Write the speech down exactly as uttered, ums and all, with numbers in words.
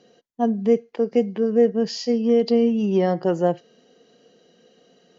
Ha detto che dovevo scegliere io cosa